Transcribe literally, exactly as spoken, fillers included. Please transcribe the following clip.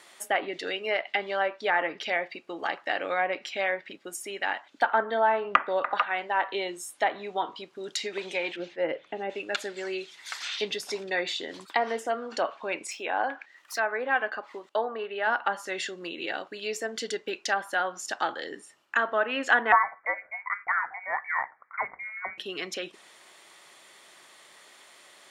that you're doing it and you're like, yeah, I don't care if people like that, or I don't care if people see that. The underlying thought behind that is that you want people to engage with it, and I think that's a really interesting notion. And there's some dot points here. So I'll read out a couple. All media are social media. We use them to depict ourselves to others. Our bodies are now and taking